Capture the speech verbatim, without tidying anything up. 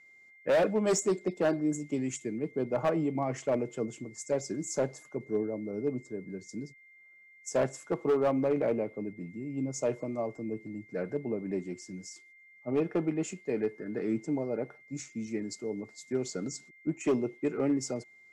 Eğer bu meslekte kendinizi geliştirmek ve daha iyi maaşlarla çalışmak isterseniz sertifika programları da bitirebilirsiniz. Sertifika programlarıyla alakalı bilgiyi yine sayfanın altındaki linklerde bulabileceksiniz. Amerika Birleşik Devletleri'nde eğitim alarak diş hijyenisti olmak istiyorsanız üç yıllık bir ön lisans